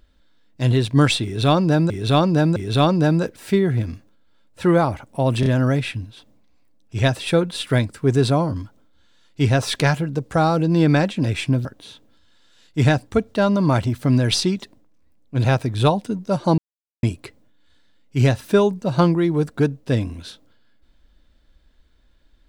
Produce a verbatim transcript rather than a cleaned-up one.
And his mercy is on them that is on them that is on them that fear him throughout all generations. He hath showed strength with his arm. He hath scattered the proud in the imagination of hearts. He hath put down the mighty from their seat, and hath exalted the humble and meek. He hath filled the hungry with good things,